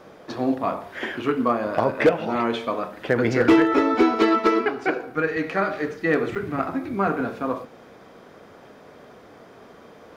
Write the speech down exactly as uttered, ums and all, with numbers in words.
It's hornpipe. It was written by a, oh, a, an Irish fella. Can we hear it? But it, it kind of, it, yeah, it was written by, I think it might have been a fella